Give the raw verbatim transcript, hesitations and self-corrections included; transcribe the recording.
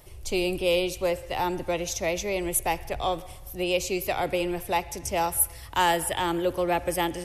to engage with um, the British Treasury in respect of the issues that are being reflected to us as um, local representatives